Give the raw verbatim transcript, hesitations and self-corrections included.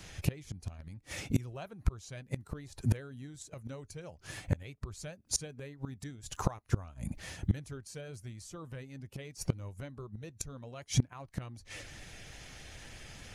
timing. eleven percent increased their use of no-till, and eight percent said they reduced crop drying. Mintert says the survey indicates the November midterm election outcomes